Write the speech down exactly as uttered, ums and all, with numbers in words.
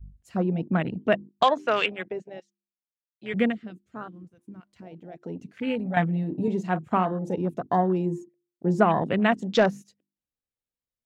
It's how you make money. But also in your business, you're going to have problems that's not tied directly to creating revenue. You just have problems that you have to always resolve. And that's just